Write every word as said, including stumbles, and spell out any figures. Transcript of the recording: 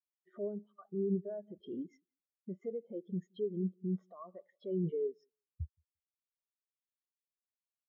foreign partner universities, facilitating student and staff exchanges.